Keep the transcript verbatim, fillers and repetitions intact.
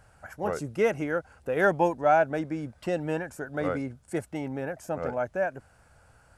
Once right. you get here, the airboat ride may be ten minutes or it may right. be fifteen minutes, something right. like that.